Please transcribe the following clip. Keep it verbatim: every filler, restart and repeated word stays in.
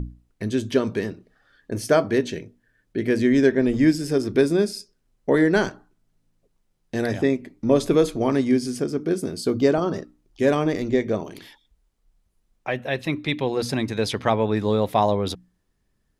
and just jump in and stop bitching, because you're either going to use this as a business or you're not. And I yeah. think most of us want to use this as a business. So get on it, get on it and get going. I, I think people listening to this are probably loyal followers